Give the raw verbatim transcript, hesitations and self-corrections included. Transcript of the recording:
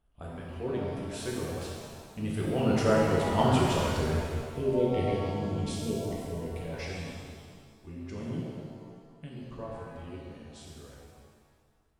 I've been hoarding these cigarettes, and if it won't attract those bouncers out there, they would like to hit home and smoke before they cash in. Will you join me? And profit the eight-man cigarette.